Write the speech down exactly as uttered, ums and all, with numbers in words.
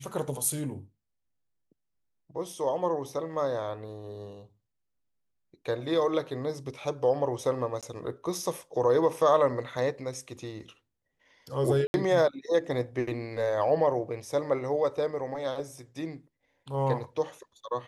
مش فاكر تفاصيله. بص، عمر وسلمى يعني كان ليه اقول لك الناس بتحب عمر وسلمى مثلا؟ القصة ف- قريبة فعلا من حياة ناس كتير. اه زي والكيمياء اللي هي كانت بين عمر وبين سلمى اللي هو تامر ومي عز الدين اه كانت تحفة بصراحة.